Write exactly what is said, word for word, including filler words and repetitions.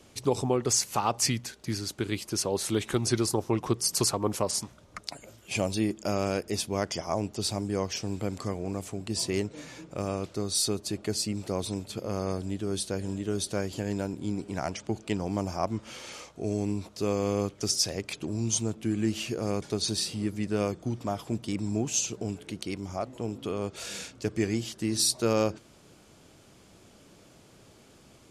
noch einmal das Fazit dieses Berichtes aus? Vielleicht können Sie das noch mal kurz zusammenfassen. Schauen Sie, äh, es war klar, und das haben wir auch schon beim Corona-Fonds gesehen, äh, dass äh, ca. siebentausend äh, Niederösterreicher und Niederösterreicherinnen ihn in Anspruch genommen haben. Und äh, das zeigt uns natürlich, äh, dass es hier wieder Gutmachung geben muss und gegeben hat. Und äh, der Bericht ist... Äh,